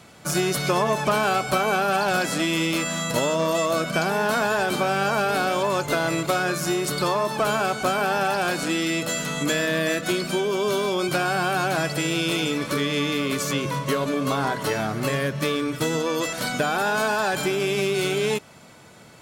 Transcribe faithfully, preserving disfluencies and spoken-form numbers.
Ζει στο παπάζι, όταν βα, όταν βάζει στο παπάζι, με την φούντα την χρήση, δυο μου μάτια με την φούντα την